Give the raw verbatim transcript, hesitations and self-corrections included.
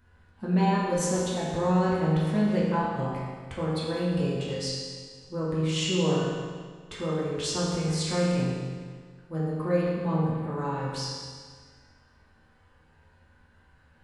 A man with such a broad and friendly outlook towards rain gauges will be sure to arrange something striking when the great moment arrives.